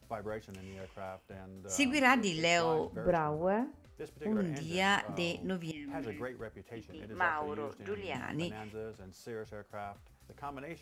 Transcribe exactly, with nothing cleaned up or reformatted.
Seguirà di Leo Brouwer Un dia de noviembre di Mauro Giuliani